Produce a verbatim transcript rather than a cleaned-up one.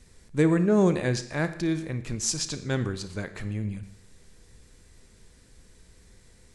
They were known as active and consistent members of that communion.